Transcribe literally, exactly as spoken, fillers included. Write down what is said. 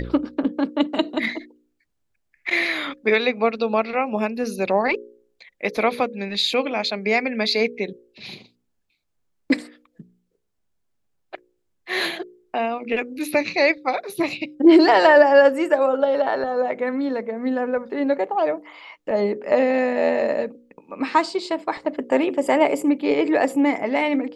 بيقولك برضو مرة مهندس زراعي اترفض من الشغل عشان بيعمل مشاتل. اه بجد سخافة سخافة. لا لا لا، لذيذة والله. لا لا لا، جميلة جميلة لو بتقولي انه كانت حلوة. طيب، آه محدش شاف واحدة في الطريق فسألها اسمك ايه؟ قالت له اسماء. قال لها يعني